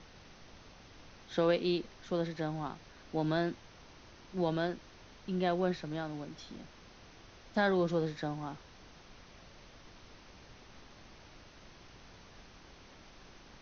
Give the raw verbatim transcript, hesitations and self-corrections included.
首为一说的是真话，我们我们应该问什么样的问题？他如果说的是真话，